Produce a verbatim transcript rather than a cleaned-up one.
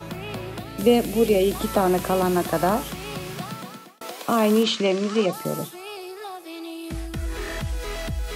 Ve buraya iki tane kalana kadar aynı işlemimizi yapıyoruz.